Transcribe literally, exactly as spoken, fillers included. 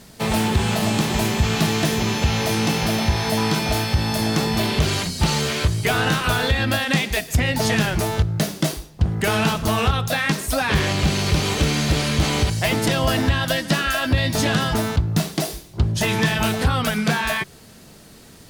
Gonna eliminate the tension. Gonna pull up that slack into another dimension. She's never coming back.